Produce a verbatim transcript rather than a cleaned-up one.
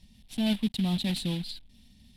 Serve with tomato sauce.